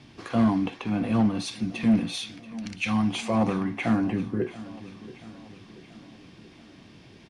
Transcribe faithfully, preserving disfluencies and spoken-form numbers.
succumbed to an illness in Tunis, and John's father returned to Britain.